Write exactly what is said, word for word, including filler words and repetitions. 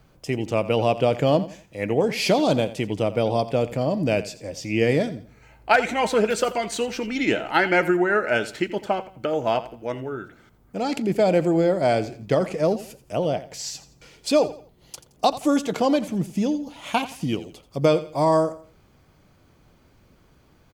tabletop bellhop dot com, and or Sean at tabletop bellhop dot com. That's S E A N. Uh, you can also hit us up on social media. I'm everywhere as Tabletop Bellhop, one word. And I can be found everywhere as Dark Elf L X. So, up first, a comment from Phil Hatfield about our